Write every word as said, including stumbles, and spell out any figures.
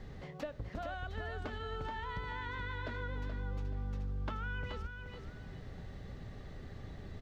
The colors of